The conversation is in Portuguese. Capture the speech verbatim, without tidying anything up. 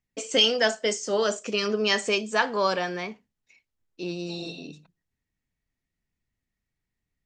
Sendo as pessoas criando minhas redes agora, né? E